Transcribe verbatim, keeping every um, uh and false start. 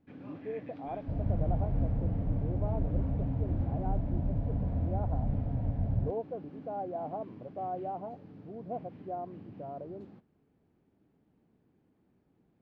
विशेष आरक्षकदलः कर्तुं सेवानिवृत्तस्य न्यायाधीशस्य पत्न्याः लोकविदितायाः मृतायाः गूढहत्यां विचारयन्ति।